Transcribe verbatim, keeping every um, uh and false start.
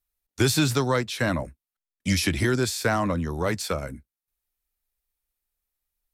This is the right channel. You should hear this sound on your right side.